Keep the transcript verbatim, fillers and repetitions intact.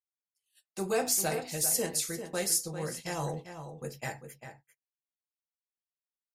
The website has since replaced the word hell with heck.